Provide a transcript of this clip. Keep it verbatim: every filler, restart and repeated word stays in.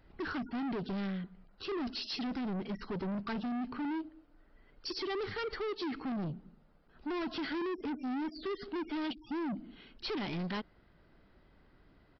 میخواستم بگم که ما چیچی رو در این از خودمون قایم میکنیم؟ چیچی رو میخوایم توجیه کنیم؟ ما که هنوز از یه سوسک میترسیم، چرا اینقدر